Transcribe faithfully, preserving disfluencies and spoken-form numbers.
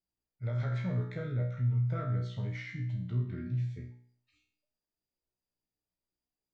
L'attraction locale la plus notable sont les chutes d'eau de Liffey.